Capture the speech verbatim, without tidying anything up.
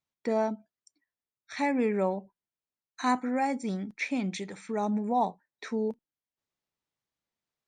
The Herero uprising changed from war to